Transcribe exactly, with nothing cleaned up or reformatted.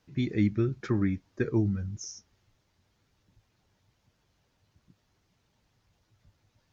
Be able to read the omens.